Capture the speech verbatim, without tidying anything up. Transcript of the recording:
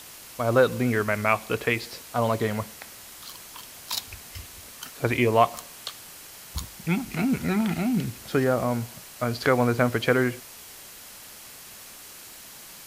When I let it linger in my mouth, the taste, I don't like it anymore. So I have to eat a lot. Mm, mm, mm, mm. So yeah, um, I just got one of the time for cheddar.